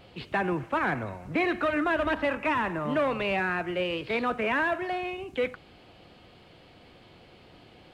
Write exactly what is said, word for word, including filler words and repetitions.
Stanufano. Del colmado más cercano. No me hables. Que no te hable, que...